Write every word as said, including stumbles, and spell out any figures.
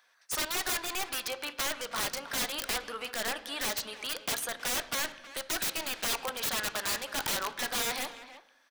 सोनिया गांधी ने बीजेपी पर विभाजनकारी और ध्रुवीकरण की राजनीति और सरकार पर विपक्ष के नेताओं को निशाना बनाने का आरोप लगाया है।